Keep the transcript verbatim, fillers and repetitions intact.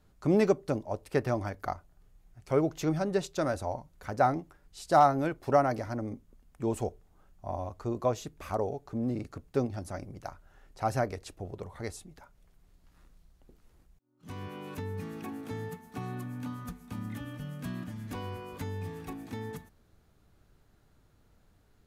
금리 급등 어떻게 대응할까? 결국 지금 현재 시점에서 가장 시장을 불안하게 하는 요소, 어, 그것이 바로 금리 급등 현상입니다. 자세하게 짚어보도록 하겠습니다.